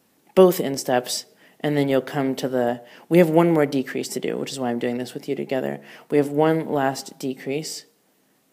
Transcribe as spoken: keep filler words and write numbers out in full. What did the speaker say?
both insteps, and then you'll come to the, we have one more decrease to do, which is why I'm doing this with you together. We have one last decrease,